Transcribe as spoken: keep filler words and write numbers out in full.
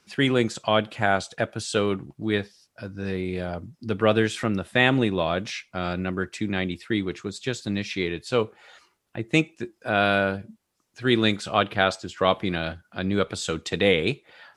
Three Links Oddcast episode with the uh, the brothers from the Family Lodge, uh, number two ninety-three, which was just initiated. So I think that uh, Three Links Oddcast is dropping a, a new episode today.